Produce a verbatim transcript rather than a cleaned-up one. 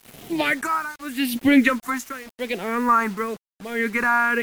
Oh my god, I was just spring jump first try in freaking online, bro. Mario, get out of